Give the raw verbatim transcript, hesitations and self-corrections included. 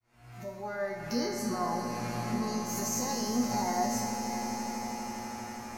The word gizmo means the same as